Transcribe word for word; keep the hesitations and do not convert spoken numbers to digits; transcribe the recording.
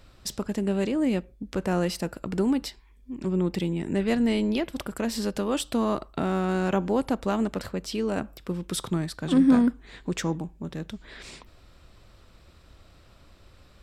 Пока ты говорила, я пыталась так обдумать внутренне. Наверное, нет, вот как раз из-за того, что э, работа плавно подхватила, типа, выпускной, скажем угу. так, учебу вот эту.